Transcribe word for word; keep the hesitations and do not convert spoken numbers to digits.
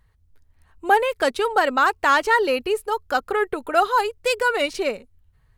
મને કચુંબરમાં તાજા લેટીસનો કકરો ટુકડો હોય તે ગમે છે.